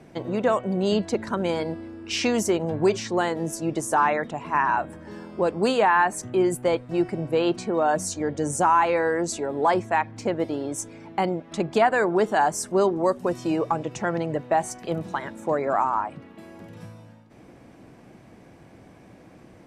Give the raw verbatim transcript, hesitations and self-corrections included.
You don't need to come in choosing which lens you desire to have. What we ask is that you convey to us your desires, your life activities, and together with us, we'll work with you on determining the best implant for your eye.